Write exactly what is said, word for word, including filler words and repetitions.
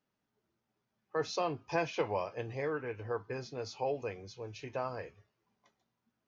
Her son Peshwa inherited her business holdings when she died.